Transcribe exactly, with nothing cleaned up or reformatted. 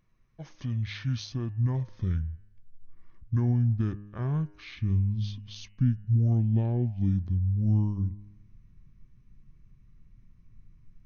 Often she said nothing, knowing that actions speak more loudly than words.